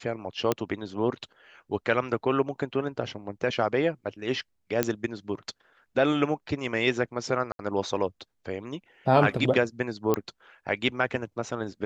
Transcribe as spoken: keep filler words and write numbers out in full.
فيها الماتشات وبين سبورت والكلام ده كله، ممكن تقول انت عشان منطقه شعبيه ما تلاقيش جهاز البين سبورت. ده اللي ممكن يميزك مثلا عن الوصلات، فاهمني. هتجيب فهمتك. جهاز بين سبورت، هتجيب مكنه مثلا